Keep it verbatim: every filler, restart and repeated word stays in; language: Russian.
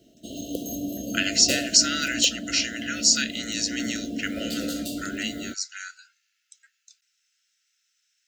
Алексей Александрович не пошевелился и не изменил прямого направления взгляда.